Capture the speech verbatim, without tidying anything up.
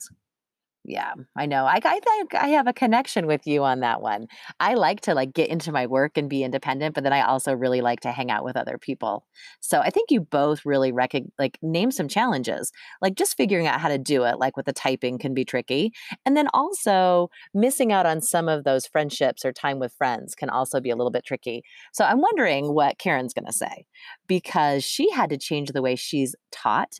Yeah, I know. I I think I have a connection with you on that one. I like to like get into my work and be independent, but then I also really like to hang out with other people. So I think you both really recog like name some challenges, like just figuring out how to do it, like with the typing can be tricky. And then also missing out on some of those friendships or time with friends can also be a little bit tricky. So I'm wondering what Karen's going to say, because she had to change the way she's taught